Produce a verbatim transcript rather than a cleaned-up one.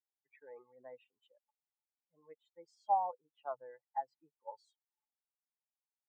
nurturing relationship in which they saw each other as equals.